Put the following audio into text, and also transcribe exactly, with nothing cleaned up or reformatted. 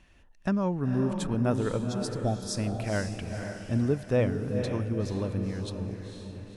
Emo removed to another of just about the same character, and lived there until he was eleven years old.